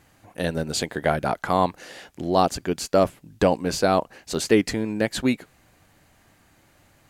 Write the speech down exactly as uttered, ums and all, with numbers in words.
and then the sinker guy dot com. Lots of good stuff. Don't miss out. So stay tuned next week.